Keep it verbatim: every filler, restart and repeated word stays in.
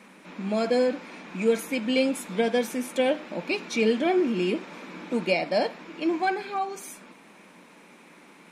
mother, your siblings, brother, sister. Okay, children live together in one house.